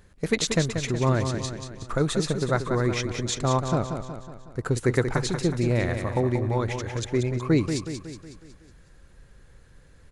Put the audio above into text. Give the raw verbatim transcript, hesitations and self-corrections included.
If its temperature rises, the process of evaporation can start up, because the capacity of the air for holding moisture has been increased.